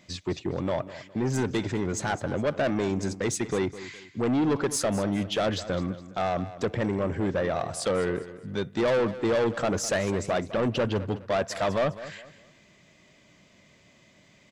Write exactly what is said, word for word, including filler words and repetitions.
with you or not. And this is a big thing that's happened. And what that means is basically when you look at someone, you judge them um, depending on who they are. So the, the old the old kind of saying is like, don't judge a book by its cover.